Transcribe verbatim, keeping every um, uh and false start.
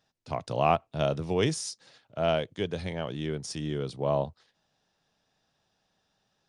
talked a lot. Uh, The Voice, uh, good to hang out with you and see you as well.